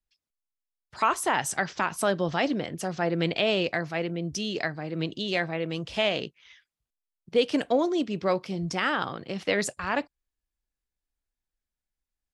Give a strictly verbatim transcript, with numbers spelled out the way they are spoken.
process our fat soluble vitamins, our vitamin A, our vitamin D, our vitamin E, our vitamin K. They can only be broken down if there's adequate